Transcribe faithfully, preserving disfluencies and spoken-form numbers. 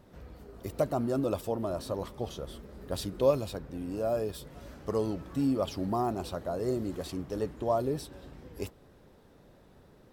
Está cambiando la forma de hacer las cosas. Casi todas las actividades productivas, humanas, académicas, intelectuales,